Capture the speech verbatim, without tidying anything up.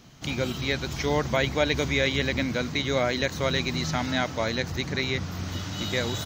की गलती है। तो चोट बाइक वाले को भी आई है, लेकिन गलती जो हाइलक्स वाले की थी, सामने आपको हाइलक्स दिख रही है, ठीक है। उस